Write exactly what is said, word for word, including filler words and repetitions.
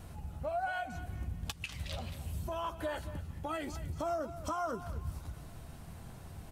Alright! Fuck it! Boys, hurry, hurry!